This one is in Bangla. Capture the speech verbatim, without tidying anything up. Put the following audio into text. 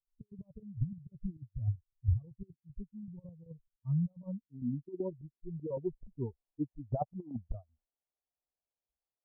চক্রবাতের দ্বীপগতি উদ্যান ভারতের উপকূল বরাবর আন্দামান ও নিকোবর দ্বীপপুঞ্জে অবস্থিত একটি জাতীয় উদ্যান।